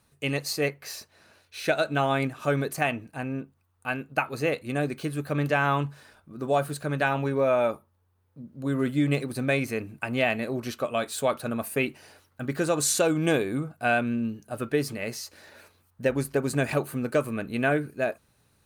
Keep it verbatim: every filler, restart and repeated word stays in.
in at six, shut at nine, home at ten. And and that was it. You know, the kids were coming down, the wife was coming down, we were we were a unit, it was amazing. And yeah, and it all just got like swiped under my feet. And because I was so new um, of a business, there was there was no help from the government, you know, that